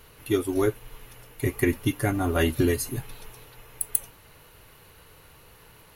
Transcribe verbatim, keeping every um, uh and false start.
sitios web que critican a la Iglesia.